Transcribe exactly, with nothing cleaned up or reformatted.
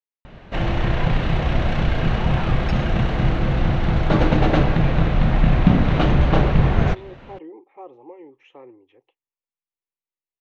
Şimdi karyum her zaman yükselmeyecek.